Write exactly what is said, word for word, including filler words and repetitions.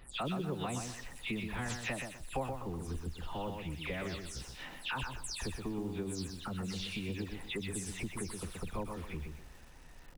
An go bhaint bhí an thart forcó with the tawdry garages, apt to photos and initiated into the secrets of photography.